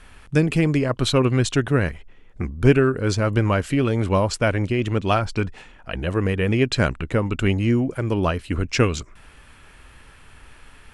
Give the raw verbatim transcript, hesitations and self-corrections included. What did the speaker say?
Then came the episode of Mister Grey. Bitter as have been my feelings whilst that engagement lasted, I never made any attempt to come between you and the life you had chosen.